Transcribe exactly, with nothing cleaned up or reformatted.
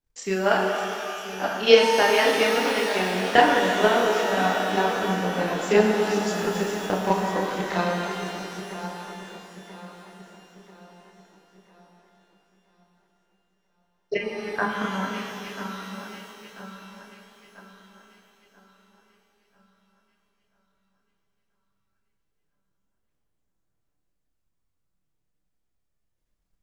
Ciudad, y estaría haciendo de que a mitad de ciudad, o sea, la conglomeración, entonces creo que sí está un poco complicado. Sí, ajá.